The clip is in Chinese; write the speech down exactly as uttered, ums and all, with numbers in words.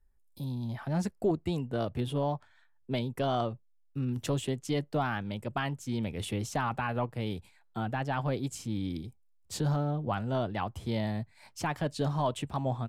嗯，好像是固定的，比如说每一个嗯求学阶段，每个班级每个学校大家都可以呃大家会一起吃喝玩乐聊天，下课之后去泡沫红